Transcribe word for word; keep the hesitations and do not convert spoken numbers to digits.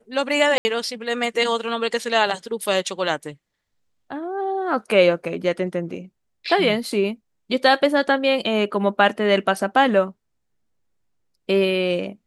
Los brigadeiros simplemente es otro nombre que se le da a las trufas de chocolate. Ah, ok, ok, ya te entendí. Está bien, sí. Yo estaba pensando también eh, como parte del pasapalo.